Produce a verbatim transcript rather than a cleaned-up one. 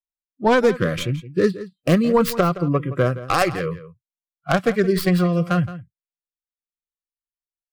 Why are they crashing? Does anyone stop to look at that? I do. I think of these things all the time.